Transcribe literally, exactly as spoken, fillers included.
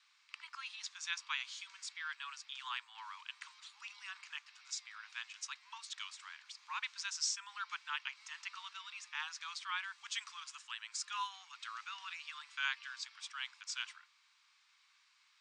Technically, he's possessed by a human spirit known as Eli Morrow, and completely unconnected to the Spirit of Vengeance, like most Ghost Riders. Robbie possesses similar but not identical abilities as Ghost Rider, which includes the Flaming Skull, the durability, healing factor, super strength, et cetera.